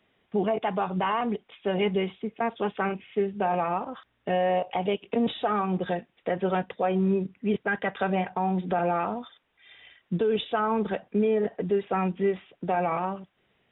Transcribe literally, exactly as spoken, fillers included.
pour être abordable, serait de six cent soixante-six dollars euh, avec une chambre, c'est-à-dire un trois virgule cinq, huit cent quatre-vingt-onze dollars. Deux chambres, mille deux cent dix dollars.